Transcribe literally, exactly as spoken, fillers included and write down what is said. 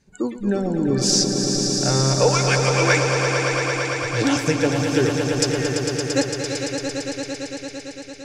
Who knows? Uh, oh, wait, wait, wait, wait, wait. I think that one third.